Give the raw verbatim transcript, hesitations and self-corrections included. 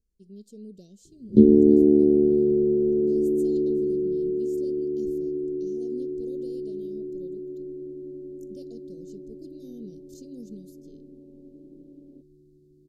K něčemu dalšímu možnost byl zcela ovlivněn výsledný efekt a hlavně prodej daného produktu. Jde o to, že pokud máme tři možnosti,